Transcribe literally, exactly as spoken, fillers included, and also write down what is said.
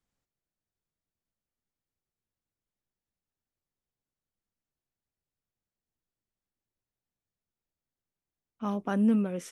아, 맞는 말씀.